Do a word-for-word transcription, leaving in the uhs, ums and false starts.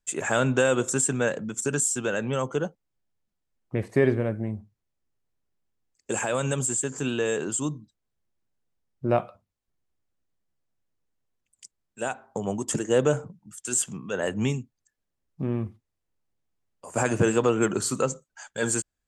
مش الحيوان ده بيفترس الم... بيفترس بني ادمين او كده؟ بيفترس بني ادمين. الحيوان ده من سلسله الاسود؟ لا. لا، وموجود في الغابه بيفترس بني ادمين. امم. هو في حاجه في الغابه غير الاسود اصلا؟ ما هي من سلسله